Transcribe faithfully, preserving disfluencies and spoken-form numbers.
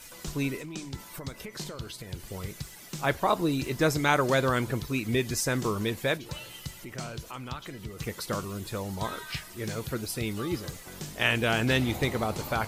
Complete, I mean, from a Kickstarter standpoint, I probably, it doesn't matter whether I'm complete mid-December or mid-February, because I'm not going to do a Kickstarter until March, you know, for the same reason. And uh, and then you think about the fact